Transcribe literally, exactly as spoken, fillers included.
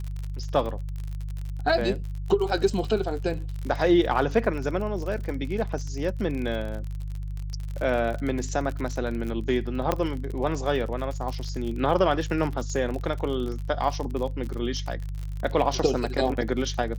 مستغرب عادي فاهم كل واحد جسم مختلف عن التاني. ده حقيقي على فكره. من زمان وانا صغير كان بيجي لي حساسيات من آه، من السمك مثلا، من البيض. النهارده من ب... وانا صغير وانا مثلا عشر سنين، النهارده ما عنديش منهم حساسيه. انا ممكن اكل عشر بيضات ما يجرليش حاجه، اكل عشر انت قلت لي سمكات اه ما يجرليش حاجه.